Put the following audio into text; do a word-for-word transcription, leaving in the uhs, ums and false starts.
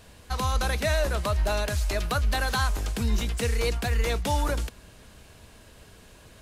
Водара хера, водара ще, водара да, унжи черри перебур.